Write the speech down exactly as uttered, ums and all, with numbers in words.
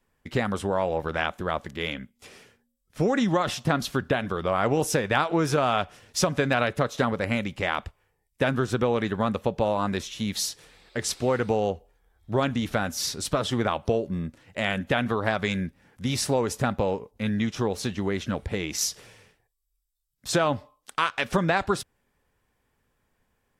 The cameras were all over that throughout the game. forty rush attempts for Denver, though. I will say that was uh, something that I touched on with a handicap. Denver's ability to run the football on this Chiefs exploitable run defense, especially without Bolton, and Denver having the slowest tempo in neutral situational pace. So, I, from that perspective,